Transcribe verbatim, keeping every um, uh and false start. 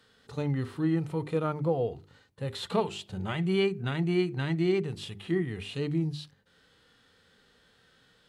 Claim your free info kit on gold. Text COAST to nine eight nine eight nine eight and secure your savings